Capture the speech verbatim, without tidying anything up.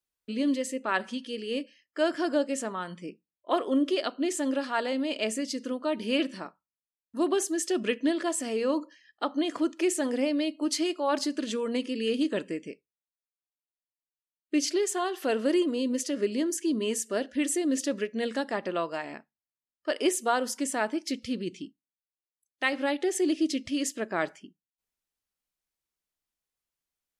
William जैसे पारखी के लिए क ख ग के समान थे और उनके अपने संग्रहालय में ऐसे चित्रों का ढेर था। वो बस मिस्टर ब्रिटनेल का सहयोग अपने खुद के संग्रह में कुछ एक और चित्र जोड़ने के लिए ही करते थे। पिछले साल फरवरी में मिस्टर विलियम्स की मेज पर फिर से मिस्टर ब्रिटनेल का कैटलॉग आया, पर इस बार उसके साथ एक चिट्ठी भी थी। टाइपराइटर से लिखी चिट्ठी इस प्रकार थी।